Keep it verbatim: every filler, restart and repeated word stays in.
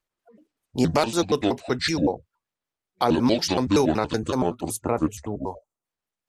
Nie bardzo go to obchodziło, ale można było na ten temat rozprawiać długo.